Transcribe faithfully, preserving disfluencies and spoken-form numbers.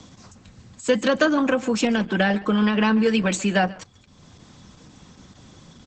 Se trata de un refugio natural con una gran biodiversidad.